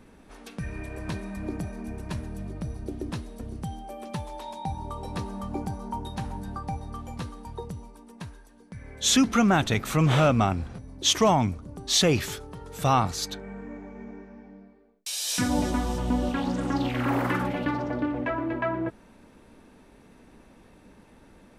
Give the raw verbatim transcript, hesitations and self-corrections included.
Supramatic from Hermann. Strong, safe, fast.